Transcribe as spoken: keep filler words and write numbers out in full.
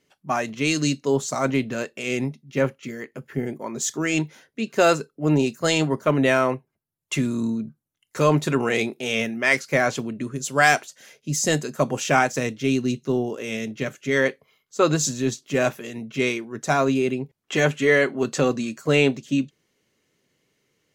by Jay Lethal, Sanjay Dutt, and Jeff Jarrett appearing on the screen, because when the Acclaim were coming down to come to the ring and Max Caster would do his raps, he sent a couple shots at Jay Lethal and Jeff Jarrett. So this is just Jeff and Jay retaliating. Jeff Jarrett would tell the Acclaim to keep